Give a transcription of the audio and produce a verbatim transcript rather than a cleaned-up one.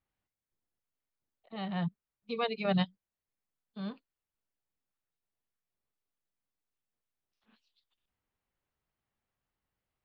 Heeh. Gimana gimana? Hmm?